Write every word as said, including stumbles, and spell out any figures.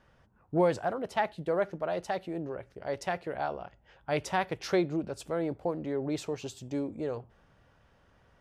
Whereas I don't attack you directly, but I attack you indirectly. I attack your ally. I attack a trade route that's very important to your resources to do, you know,